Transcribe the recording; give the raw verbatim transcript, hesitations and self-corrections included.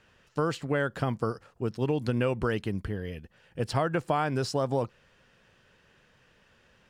First wear comfort with little to no break-in period. It's hard to find this level of